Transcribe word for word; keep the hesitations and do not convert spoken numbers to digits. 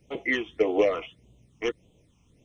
is the rush.